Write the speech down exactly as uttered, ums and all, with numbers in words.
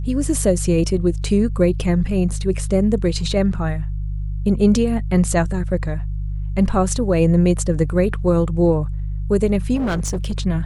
He was associated with two great campaigns to extend the British Empire, in India and South Africa, and passed away in the midst of the Great World War within a few months of Kitchener.